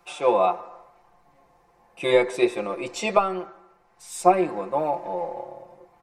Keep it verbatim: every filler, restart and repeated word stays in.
書は旧約聖書の一番最後の